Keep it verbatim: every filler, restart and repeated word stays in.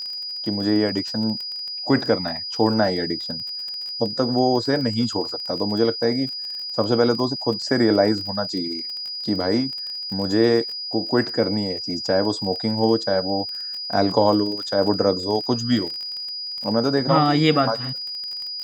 कि मुझे ये एडिक्शन क्विट करना है, छोड़ना है ये एडिक्शन, तब तक वो उसे नहीं छोड़ सकता। तो मुझे लगता है कि सबसे पहले तो उसे खुद से रियलाइज होना चाहिए कि भाई मुझे को क्विट करनी है ये चीज, चाहे वो स्मोकिंग हो, चाहे वो अल्कोहल हो, चाहे वो ड्रग्स हो, कुछ भी हो। और मैं तो देख रहा हूँ हाँ कि ये बात आज है।